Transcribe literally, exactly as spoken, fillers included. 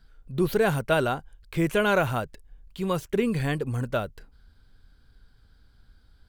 दुसऱ्या हाताला खेचणारा हात किंवा स्ट्रिंग हँड म्हणतात.